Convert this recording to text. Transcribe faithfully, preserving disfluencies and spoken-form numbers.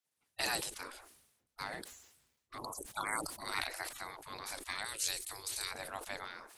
et la guitare. Ah oui? Bon, dans cette période, ouais, exactement. Pendant cette période, j'ai commencé à développer ma,